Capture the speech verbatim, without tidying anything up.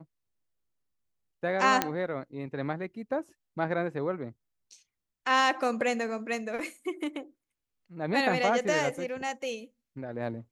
Te agarra un Ah, agujero y entre más le quitas, más grande se vuelve. ah, comprendo, comprendo. La mía es Bueno, tan mira, yo te fácil voy de a la decir tuya. una a ti. Dale, dale.